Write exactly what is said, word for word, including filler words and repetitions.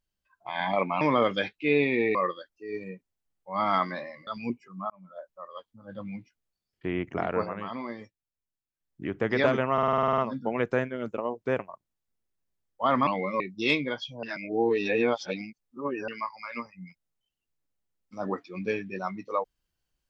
Ah, hermano, la verdad es que, la verdad es que, joda, me, me da mucho, hermano, me da- la verdad es que me alegra mucho. Sí, Y claro, pues, hermano. ¿Y hermano, eh, y usted qué tal, dígame, hermano? ¿Cómo coméntame. le está yendo en el trabajo a usted, hermano? Joda, hermano, bueno, bien, gracias a Dios, ya lleva seis años, ya más o menos en la cuestión de- del ámbito laboral.